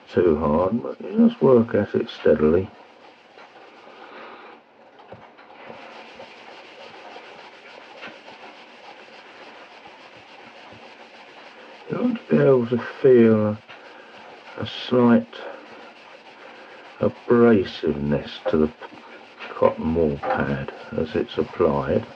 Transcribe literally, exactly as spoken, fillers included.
too hard, but you just work at it steadily. You want to be able to feel a, a slight abrasiveness to the cotton wool pad as it's applied.